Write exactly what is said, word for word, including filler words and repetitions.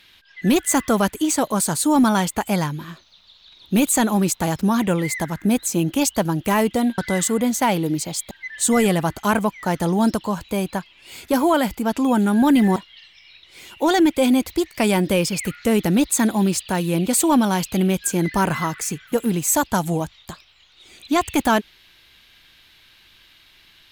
Metsät ovat iso osa suomalaista elämää. Metsänomistajat mahdollistavat metsien kestävän käytön otoisuuden säilymisestä, suojelevat arvokkaita luontokohteita ja huolehtivat luonnon monimuotoisuudesta. Olemme tehneet pitkäjänteisesti töitä metsänomistajien ja suomalaisten metsien parhaaksi jo yli sata vuotta. Jatketaan.